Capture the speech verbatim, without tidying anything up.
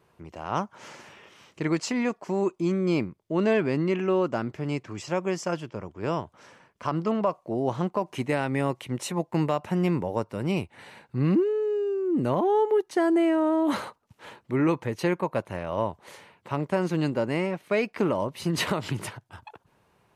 입니다. 그리고 칠육구이 님, 오늘 웬일로 남편이 도시락을 싸주더라고요. 감동받고 한껏 기대하며 김치볶음밥 한 입 먹었더니 음 너무 짜네요. 물로 배채울 것 같아요. 방탄소년단의 Fake Love 신청합니다.